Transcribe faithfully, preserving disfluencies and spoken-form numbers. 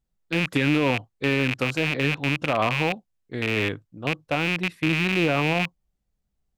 Entiendo. Eh, entonces es un trabajo eh, no tan difícil, digamos,